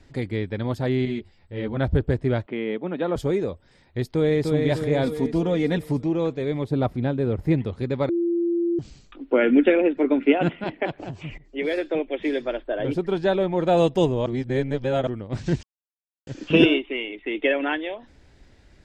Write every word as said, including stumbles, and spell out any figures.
Que, que tenemos ahí eh, buenas perspectivas, que, bueno, ya lo has oído. Esto es esto un viaje es, al futuro es, y en el futuro te vemos en la final de doscientos. ¿Qué te parece? Pues muchas gracias por confiar. Y voy a hacer todo lo posible para estar ahí. Nosotros ya lo hemos dado todo, deben de dar uno. Sí, sí, sí, queda un año.